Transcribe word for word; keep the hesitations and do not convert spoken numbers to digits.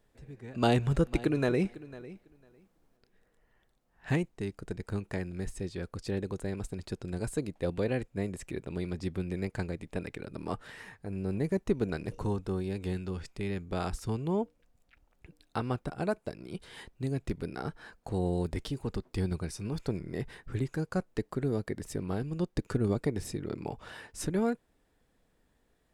前戻ってくるなれ。はい、ということで今回のメッセージはこちらでございますね。ちょっと長すぎて覚えられてないんですけれども、今自分でね考えていたんだけれども、あのネガティブなね行動や言動をしていれば、そのあまた新たにネガティブなこう出来事っていうのがその人にね降りかかってくるわけですよ。前戻ってくるわけですよ。もうそれは